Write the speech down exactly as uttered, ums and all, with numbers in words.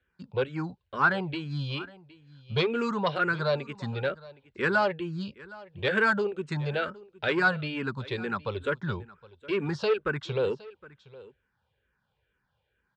మరియు are and D ఈ బెంగళూరు మహానగరానికి చెందిన ఎల్ ఆర్ డి ఈ, డెహ్రాడూన్ కు చెందిన ఐ ఆర్ డి ఈ లకు చెందిన పలు జట్లు ఈ మిసైల్ పరీక్షలో